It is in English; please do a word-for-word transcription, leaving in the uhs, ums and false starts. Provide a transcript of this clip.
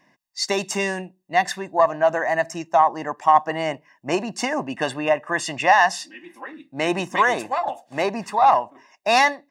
Stay tuned. Next week, we'll have another N F T thought leader popping in. Maybe two, because we had Chris and Jess. Maybe three. Maybe three. Maybe twelve. Maybe twelve. And